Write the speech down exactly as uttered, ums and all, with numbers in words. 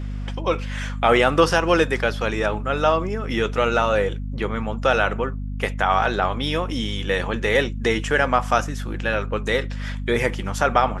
Por- Habían dos árboles de casualidad, uno al lado mío y otro al lado de él. Yo me monto al árbol que estaba al lado mío y le dejo el de él. De hecho, era más fácil subirle al árbol de él. Yo dije, aquí nos salvamos.